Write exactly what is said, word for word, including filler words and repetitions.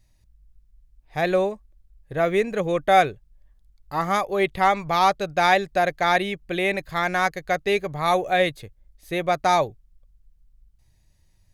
Hello, Ravindra hotel, अहाँ ओहिठाम भात दालि तरकारी प्लेन खानाक कतेक भाव अछि से बताउ।